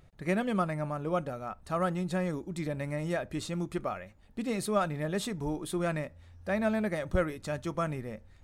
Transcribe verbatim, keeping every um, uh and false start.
တကယ်တော့မြန်မာနိုင်ငံမှာလိုအပ်တာကထာဝရငြိမ်းချမ်းရေးကိုဥတီတဲ့နိုင်ငံရေးအဖြစ်ရှင်းမှုဖြစ်ပါတယ်ပြည်ထောင်စုအနေနဲ့လက်ရှိဘို့အစိုးရနဲ့တိုင်းနယ်လက်နက်ကိုင်အဖွဲ့တွေအကြားကြိုးပမ်းနေတဲ့